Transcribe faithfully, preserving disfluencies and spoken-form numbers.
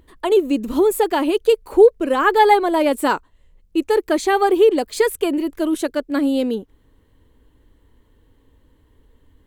आणि विध्वंसक आहे की खूप राग आलाय मला याचा. इतर कशावरही लक्षच केंद्रित करू शकत नाहीये मी.